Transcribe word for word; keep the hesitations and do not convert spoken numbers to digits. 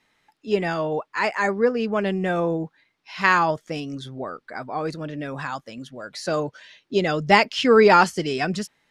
you know, I, I really want to know how things work. I've always wanted to know how things work. So, you know, that curiosity, I'm just